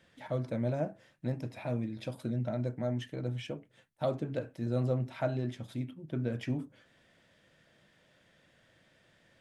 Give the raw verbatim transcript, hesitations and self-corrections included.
تحاول تعملها ان انت تحاول الشخص اللي انت عندك معاه المشكله ده في الشغل، تحاول تبدا تنظم تحلل شخصيته وتبدا تشوف